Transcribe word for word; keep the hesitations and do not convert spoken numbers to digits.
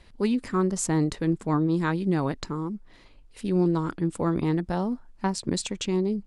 Will you condescend to inform me how you know it, Tom, if you will not inform Annabel?" asked Mister Channing.